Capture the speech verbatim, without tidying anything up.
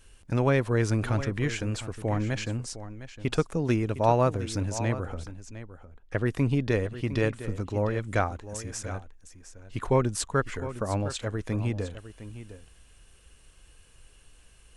In the way of raising contributions for foreign missions, he took the lead of all others in his neighborhood. Everything he did, he did for the glory of God, as he said. He quoted scripture for almost everything he did.